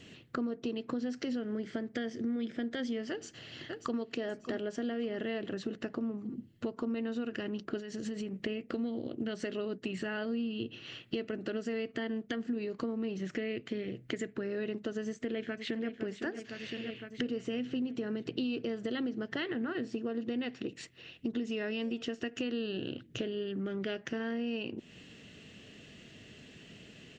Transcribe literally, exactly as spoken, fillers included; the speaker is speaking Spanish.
como tiene cosas que son muy fantas muy fantasiosas, como que adaptarlas a la vida real resulta como un poco menos orgánicos, eso se siente como, no sé, robotizado y, y de pronto no se ve tan, tan fluido como me dices que, que, que se puede ver entonces este live action de apuestas, pero ese definitivamente, y es de la misma cadena, ¿no? Es igual de Netflix, inclusive habían dicho hasta que el, que el mangaka de